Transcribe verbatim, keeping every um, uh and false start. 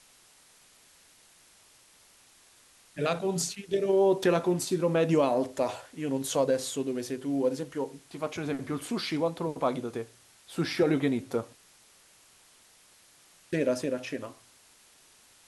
Te la considero, te la considero medio-alta. Io non so adesso dove sei tu. Ad esempio, ti faccio un esempio, il sushi quanto lo paghi da te? Sushi all you can eat. Sera, sera, a cena.